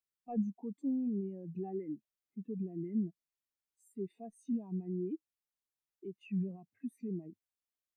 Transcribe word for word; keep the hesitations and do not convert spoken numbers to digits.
pas du coton, mais euh, de la laine, plutôt de la laine. C'est facile à manier et tu verras plus les mailles.